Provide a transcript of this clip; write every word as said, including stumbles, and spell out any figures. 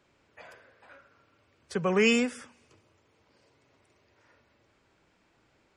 to believe